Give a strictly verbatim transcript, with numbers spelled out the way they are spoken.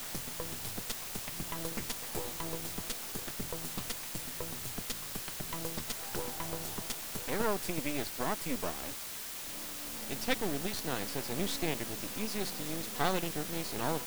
Aero T V is brought to you by Integra Release nine sets a new standard with the easiest to use pilot interface in all of